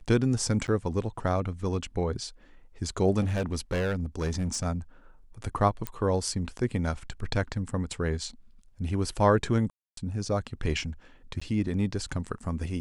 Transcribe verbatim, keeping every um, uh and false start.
stood in the center of a little crowd of village boys. His golden head was bare in the blazing sun, but the crop of curls seemed thick enough to protect him from its rays, and he was far too engrossed in his occupation to heed any discomfort from the heat.